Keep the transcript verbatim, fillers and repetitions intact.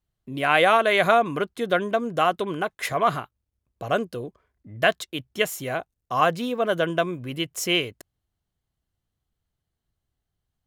न्यायालयः मृत्युदण्डं दातुं न क्षमः, परन्तु डच् इत्यस्य आजीवनदण्डं विदित्सेत्।